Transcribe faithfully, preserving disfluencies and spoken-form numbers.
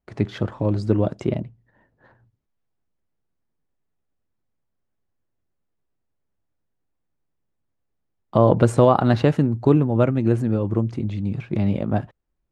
architecture خالص دلوقتي يعني. اه بس هو انا شايف ان كل مبرمج لازم يبقى برومت انجينير يعني. ما